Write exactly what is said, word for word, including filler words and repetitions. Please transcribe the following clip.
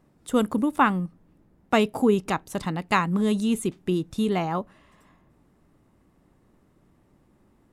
ชวนคุณผู้ฟังไปคุยกับสถานการณ์เมื่อยี่สิบปีที่แล้ว